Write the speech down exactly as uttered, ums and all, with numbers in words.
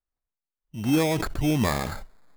Black Puma.